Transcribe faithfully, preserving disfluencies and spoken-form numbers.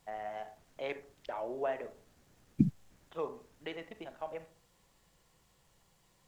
à, em đậu qua được. Thường đi theo tiếp viên hàng không em